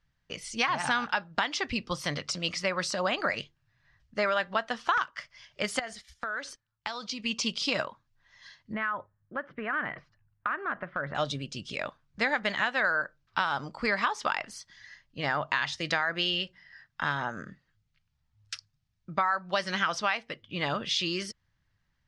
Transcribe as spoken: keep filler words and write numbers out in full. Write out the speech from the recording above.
Yeah, yeah, some a bunch of people sent it to me because they were so angry. They were like, what the fuck? It says first L G B T Q. Now, let's be honest. I'm not the first L G B T Q. There have been other um, queer housewives. You know, Ashley Darby. Um, Barb wasn't a housewife, but, you know, she's